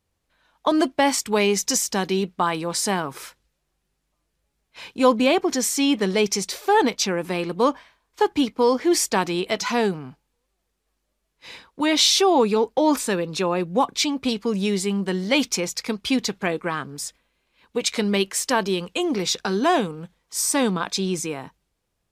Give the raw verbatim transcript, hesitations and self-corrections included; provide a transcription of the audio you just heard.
on the best ways to study by yourself. You'll be able to see the latest furniture available for people who study at home. We're sure you'll also enjoy watching people using the latest computer programs, which can make studying English alone so much easier.